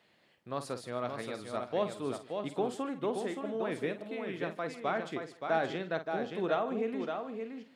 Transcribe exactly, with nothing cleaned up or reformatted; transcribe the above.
Nossa Senhora Rainha dos Apóstolos, e consolidou-se aí como um evento que já faz parte da agenda cultural e religiosa.